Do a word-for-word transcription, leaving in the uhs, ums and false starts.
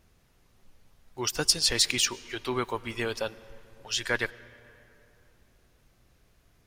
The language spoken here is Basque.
Gustatzen zaizkizu YouTubeko bideoetan musikariak